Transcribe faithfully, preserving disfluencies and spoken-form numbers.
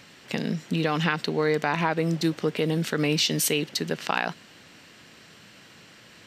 and you don't have to worry about having duplicate information saved to the file.